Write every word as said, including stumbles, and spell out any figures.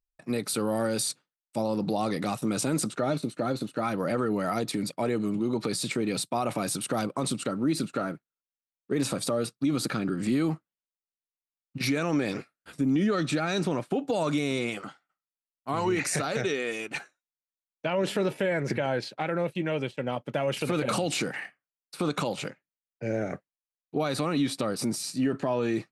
Nick Zararis. Follow the blog at Gotham S N. Subscribe, subscribe, subscribe. We're everywhere. iTunes, Audio Boom, Google Play, Stitch Radio, Spotify. Subscribe, unsubscribe, resubscribe. Rate us five stars. Leave us a kind review. Gentlemen, the New York Giants won a football game. Aren't we excited? That was for the fans, guys. I don't know if you know this or not, but that was for, for the, the culture. It's for the culture. Yeah. Weiss, why don't you start, since you're probably